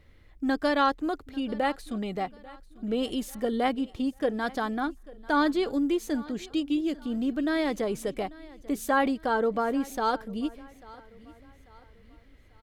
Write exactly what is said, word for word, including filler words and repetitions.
नकारात्मक फीडबैक सुने दा ऐ। में इस गल्लै गी ठीक करना चाह्न्नां तां जे उं'दी संतुश्टि गी यकीनी बनाया जाई सकै ते साढ़ी कारोबारी साख गी